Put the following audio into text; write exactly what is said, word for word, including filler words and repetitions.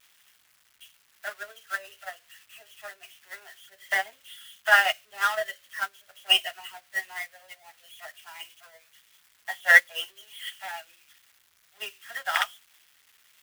a really great, like, postpartum experience with Finn. But now that it's come to the point that my husband and I really want to start trying for a third baby, um, we put it off